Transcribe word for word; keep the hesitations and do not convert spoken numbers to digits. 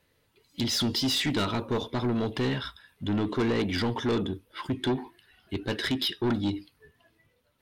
Ils sont issus d'un rapport parlementaire de nos collègues Jean-Claude Fruteau et Patrick Ollier.